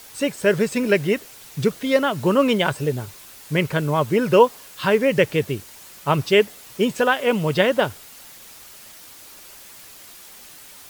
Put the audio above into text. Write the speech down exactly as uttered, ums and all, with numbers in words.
ᱥᱤᱠ ᱥᱟᱨᱵᱷᱤᱥᱤᱝ ᱞᱟᱹᱜᱤᱫ ᱡᱩᱠᱛᱤᱭᱟᱱᱟᱜ ᱜᱚᱱᱚᱝ ᱤᱧ ᱟᱸᱥ ᱞᱮᱱᱟ, ᱢᱮᱱᱠᱷᱟᱱ ᱱᱚᱶᱟ ᱵᱤᱞ ᱫᱚ ᱦᱟᱭᱣᱮ ᱰᱟᱹᱠᱟᱹᱛᱤ ᱾ ᱟᱢ ᱪᱮᱫ ᱤᱧ ᱥᱟᱞᱟᱜ ᱮᱢ ᱢᱚᱡᱟᱭᱮᱫᱟ ?